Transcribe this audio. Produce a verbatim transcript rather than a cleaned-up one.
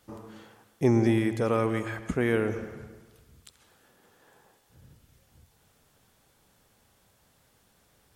in the Taraweeh prayer.